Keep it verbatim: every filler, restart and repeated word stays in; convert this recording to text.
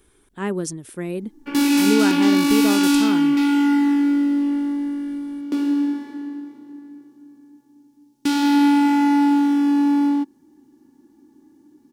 I wasn't afraid. I knew I had him beat all the time.